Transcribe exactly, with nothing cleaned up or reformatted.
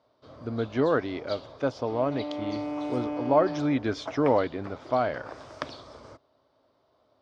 The majority of Thessaloniki was largely destroyed in the fire.